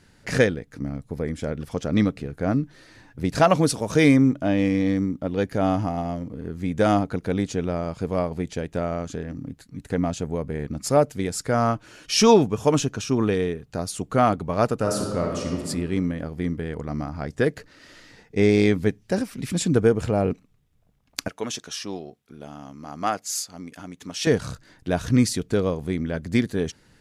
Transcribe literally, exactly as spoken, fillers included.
חלק מהכובעים, לפחות שאני מכיר כאן. ואיתך אנחנו משוחחים על רקע הוועידה הכלכלית של החברה הערבית שהייתה, שהתקיימה השבוע בנצרת, והיא עסקה שוב בכל מה שקשור לתעסוקה, הגברת התעסוקה, שילוב צעירים ערבים בעולם ההייטק. ותכף, לפני שנדבר בכלל על כל מה שקשור למאמץ המתמשך להכניס יותר ערבים, להגדיל את